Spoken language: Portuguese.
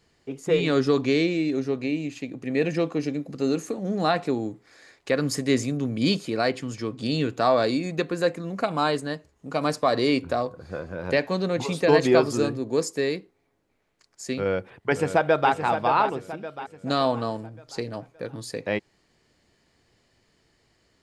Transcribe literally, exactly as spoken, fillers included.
que que Sim, você. eu joguei, eu joguei, cheguei- o primeiro jogo que eu joguei no computador foi um lá que eu que era no CDzinho do Mickey, lá e tinha uns joguinhos e tal. Aí depois daquilo nunca mais, né? Nunca mais parei e tal. Até quando não tinha Gostou internet ficava mesmo, né? usando, gostei. Sim. É, mas você sabe andar a Mas você sabe andar, cavalo, você assim? sabe andar, você sabe Não, andar, não, você sabe não andar. sei não. Pior que não sei. É,